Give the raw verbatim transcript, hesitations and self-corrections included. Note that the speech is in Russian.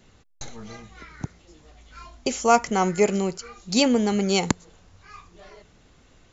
и флаг нам вернуть гимн мне